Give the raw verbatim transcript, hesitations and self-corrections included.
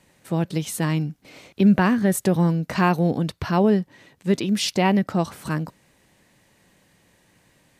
verantwortlich sein. Im Barrestaurant Caro und Paul wird ihm Sternekoch Frank